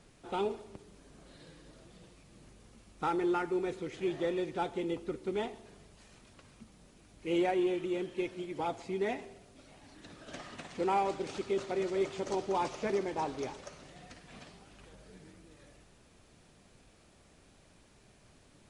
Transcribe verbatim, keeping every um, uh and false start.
तमिलनाडु में सुश्री जयललिता के नेतृत्व में एआईएडीएमके की वापसी ने चुनाव दृश्य के पर्यवेक्षकों को आश्चर्य में डाल दिया।